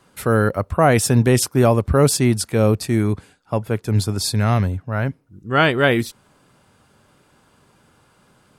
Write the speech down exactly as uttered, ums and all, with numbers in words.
for a price, and basically all the proceeds go to help victims of the tsunami, right? Right, right.